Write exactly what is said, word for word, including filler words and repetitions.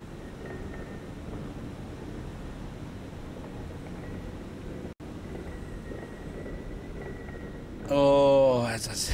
Oh, es ist